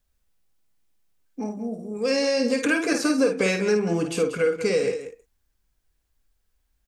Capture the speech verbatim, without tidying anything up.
Mm, eh, yo creo que eso depende mucho. Creo que